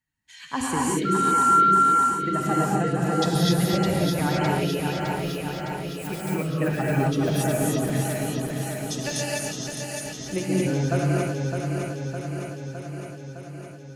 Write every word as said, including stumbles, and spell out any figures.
A seguito della fase della facciazione della fase di citazione